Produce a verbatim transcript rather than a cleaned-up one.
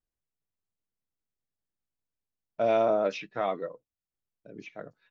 Uh, Chicago. That'd be Chicago.